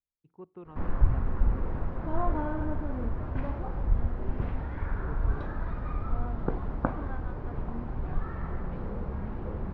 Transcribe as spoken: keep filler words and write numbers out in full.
ikut tuh nonton. Oh, kalau nonton tidak kok.